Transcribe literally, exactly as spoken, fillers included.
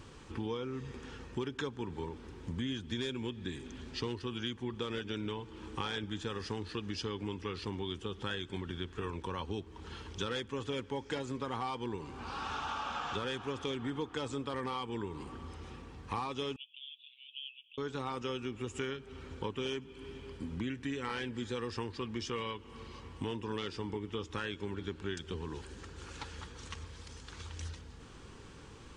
Twelve পরীক্ষাপূর্বক বিশ দিনের মধ্যে সংসদ রিপোর্ট দানের জন্য আইন বিচার ও সংসদ বিষয়ক মন্ত্রণালয় সম্পর্কিত স্থায়ী কমিটিতে প্রেরণ করা হোক। যারা এই প্রস্তাবের পক্ষে আছেন তারা হা বলুন, যারা এই প্রস্তাবের বিপক্ষে আছেন তারা না বলুন। হা জয় হয়েছে, হা জয়যুক্ত হচ্ছে। অতএব বিলটি আইন বিচার ও সংসদ বিষয়ক মন্ত্রণালয় সম্পর্কিত স্থায়ী কমিটিতে প্রেরিত হলো।